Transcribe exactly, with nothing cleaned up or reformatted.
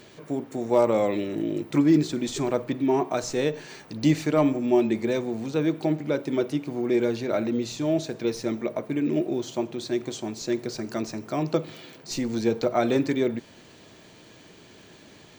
Pour pouvoir euh, trouver une solution rapidement à ces différents mouvements de grève. Vous avez compris la thématique, vous voulez réagir à l'émission, c'est très simple. Appelez-nous au soixante-cinq soixante-cinq cinquante cinquante si vous êtes à l'intérieur du